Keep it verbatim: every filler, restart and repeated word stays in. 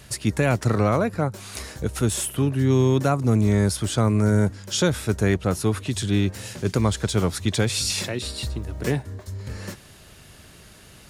Teatr Laleka. W studiu dawno niesłyszany szef tej placówki, czyli Tomasz Kaczerowski. Cześć. Cześć, dzień dobry.